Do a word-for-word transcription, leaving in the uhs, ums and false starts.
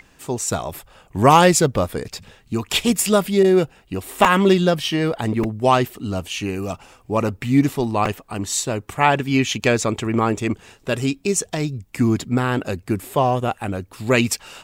self, rise above it. Your kids love you, your family loves you, and your wife loves you. What a beautiful life. I'm so proud of you. She goes on to remind him that he is a good man, a good father, and a great